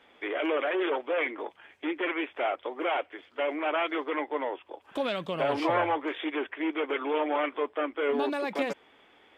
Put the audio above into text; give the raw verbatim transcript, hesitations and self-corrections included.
E allora io vengo intervistato gratis da una radio che non conosco. Come non conosco? Da un uomo che si descrive per l'uomo alto ottanta euro. Ma me l'ha chiesto.